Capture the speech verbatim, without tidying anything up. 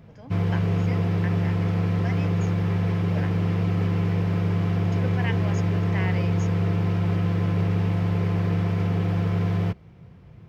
Foto, Baxter, Andato, Valencia, Olanda. Ce lo faranno ascoltare